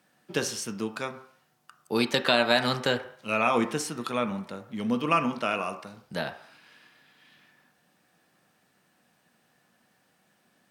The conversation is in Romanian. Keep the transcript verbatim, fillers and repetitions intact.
Uite să se ducă. Uită că avea nuntă? Ăla, uite să se ducă la nuntă. Eu mă duc la nuntă aia la altă. Da.